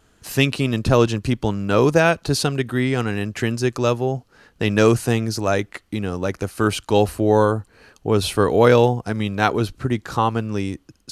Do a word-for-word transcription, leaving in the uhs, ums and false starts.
thinking, intelligent people know that to some degree on an intrinsic level. They know things like, you know, like the first Gulf War was for oil. I mean, that was pretty commonly